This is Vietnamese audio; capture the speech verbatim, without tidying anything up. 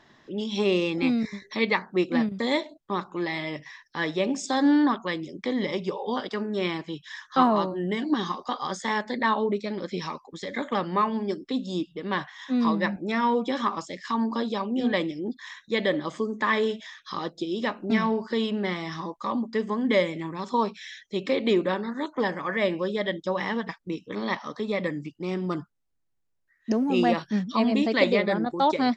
như hè nè, Ừm, hay đặc biệt là ừm. Tết hoặc là, ờ, Giáng sinh, hoặc là những cái lễ giỗ ở trong nhà thì họ Ờ. nếu mà họ có ở xa tới đâu đi chăng nữa thì họ cũng sẽ rất là mong những cái dịp để mà họ gặp Ừm. nhau, chứ họ sẽ không có giống như Ừm. là những gia đình ở phương Tây, họ chỉ gặp Ừm. nhau khi mà họ có một cái vấn đề nào đó thôi. Thì cái điều đó nó rất là rõ ràng với gia đình châu Á và đặc biệt đó là ở cái gia đình Việt Nam mình. Đúng hông Thì, bạn? ờ, Ừm, em hông em biết thấy là cái gia điều đình đó nó của tốt chị ha.